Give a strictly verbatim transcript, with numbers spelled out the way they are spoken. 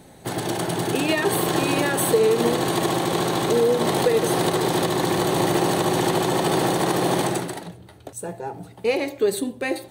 Y así hacemos un pescado. Sacamos. Esto es un pescado.